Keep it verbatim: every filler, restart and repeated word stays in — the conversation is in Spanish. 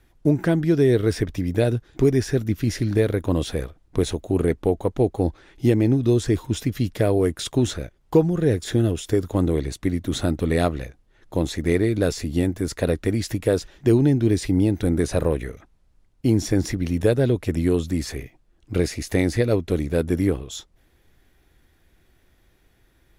Un cambio de receptividad puede ser difícil de reconocer, pues ocurre poco a poco y a menudo se justifica o excusa. ¿Cómo reacciona usted cuando el Espíritu Santo le habla? Considere las siguientes características de un endurecimiento en desarrollo. Insensibilidad a lo que Dios dice. Resistencia a la autoridad de Dios.